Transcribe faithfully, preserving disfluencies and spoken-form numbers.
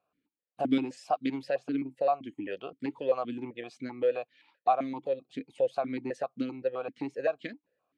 Böyle benim saçlarım falan dökülüyordu. Ne kullanabilirim gibisinden böyle ara motor, sosyal medya hesaplarında böyle test ederken